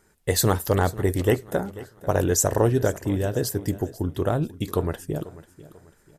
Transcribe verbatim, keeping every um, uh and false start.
Es una zona predilecta para el desarrollo de actividades de tipo cultural y comercial.